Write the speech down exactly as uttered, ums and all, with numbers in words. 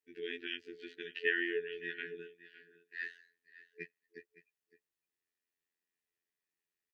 And Dwayne Johnson's just gonna carry you around the island.